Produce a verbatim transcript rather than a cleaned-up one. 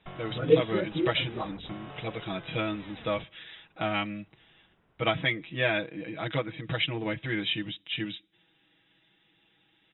there were some clever expressions and some clever kind of turns and stuff. Um, but I think, yeah, I got this impression all the way through that she was she was